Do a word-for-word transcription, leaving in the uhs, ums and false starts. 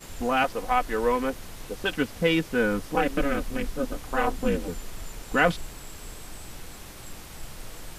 blast of hoppy aroma. The citrus taste and slight bitterness makes this a crowd pleaser. Grab